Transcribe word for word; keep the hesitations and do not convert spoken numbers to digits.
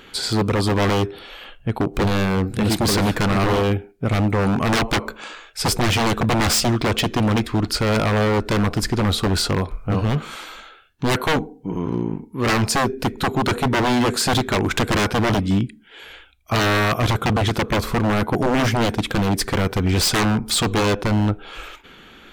se zobrazovali jako úplně nesmyslný kanály, random, a naopak se snažil jakoby na sílu tlačit ty malý tvůrce, ale tematicky to nesouviselo. Jo. Uh-huh. Jako v rámci TikToku taky baví, jak jsi říkal, už ta kreativa lidí, a, a řekl bych, že ta platforma jako umožňuje teďka nejvíc kreativy, že sám v sobě ten